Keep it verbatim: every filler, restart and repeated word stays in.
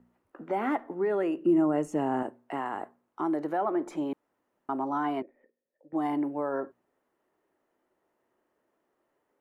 that really, you know, as a, uh, on the development team, um, Alliance, when we're